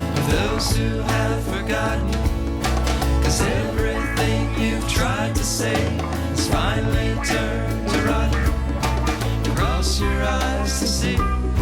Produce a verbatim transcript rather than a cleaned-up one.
Those who have forgotten, 'cause everything you've tried to say has finally turned to rotten. Cross your eyes to see